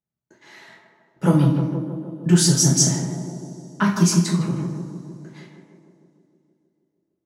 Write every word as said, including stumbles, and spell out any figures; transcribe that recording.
Promiň, dusil jsem se. A tisíc korun.